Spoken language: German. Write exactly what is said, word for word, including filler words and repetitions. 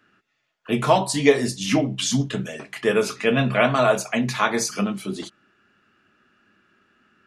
Rekordsieger ist Joop Zoetemelk, der das Rennen dreimal als Eintagesrennen für sich